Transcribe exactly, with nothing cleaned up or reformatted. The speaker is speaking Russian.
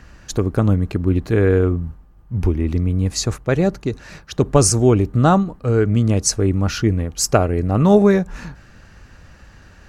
что в экономике будет э, более или менее все в порядке, что позволит нам э, менять свои машины старые на новые,